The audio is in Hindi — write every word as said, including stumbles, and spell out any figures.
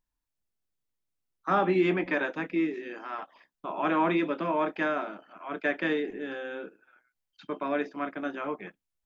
हाँ, अभी ये मैं कह रहा था कि हाँ, और और ये बताओ और क्या और क्या क्या सुपर पावर इस्तेमाल करना चाहोगे?